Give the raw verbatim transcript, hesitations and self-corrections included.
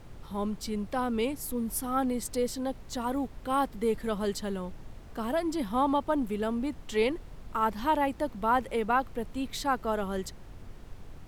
हम चिन्तामे सुनसान स्टेशनक चारूकात देखि रहल छलहुँ कारण जे हम अपन विलम्बित ट्रेन आधा रातिक बाद अयबाक प्रतीक्षा कऽ रहल छलहुँ।